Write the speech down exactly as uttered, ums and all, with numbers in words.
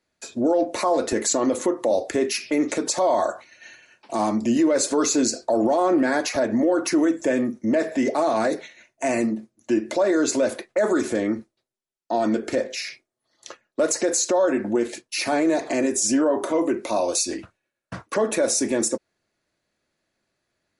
world politics on the football pitch in Qatar. Um, the U S versus Iran match had more to it than met the eye, and the players left everything on the pitch. Let's get started with China and its zero COVID policy. Protests against the